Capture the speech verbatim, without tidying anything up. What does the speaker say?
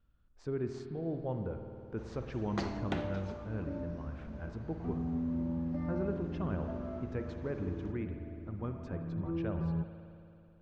So it is small wonder that such a one would come known early in life as a bookworm. As a little child, he takes readily to reading and won't take to much else.